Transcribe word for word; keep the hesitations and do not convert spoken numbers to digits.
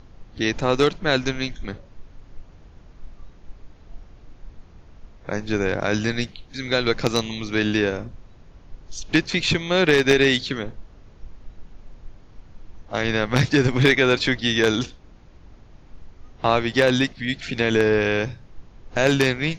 G T A dört mü Elden Ring mi? Bence de ya. Elden Ring bizim galiba kazandığımız belli ya. Split Fiction mı R D R iki mi? Aynen, bence de buraya kadar çok iyi geldi. Abi geldik büyük finale. Elden Ring